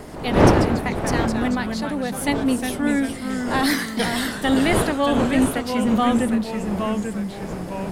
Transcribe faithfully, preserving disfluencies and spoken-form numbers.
In fact, um, when Mike Shuttleworth sent me through uh, the list of all the things that she's involved in,